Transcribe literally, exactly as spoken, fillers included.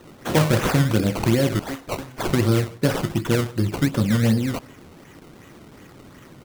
Trois patrons de la triade sauveur-persécuteur de tout en analyse